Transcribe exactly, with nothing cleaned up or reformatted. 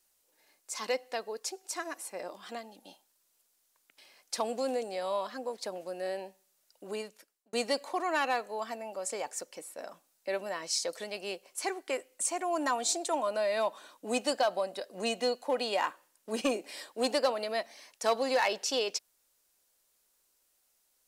잘했다고 칭찬하세요, 하나님이. 정부는요, 한국 정부는 with, with 코로나라고 하는 것을 약속했어요. 여러분 아시죠? 그런 얘기 새롭게 새로운 나온 신종 언어예요. with가 먼저 with 코리아. with, with가 뭐냐면 더블유 아이 티 에이치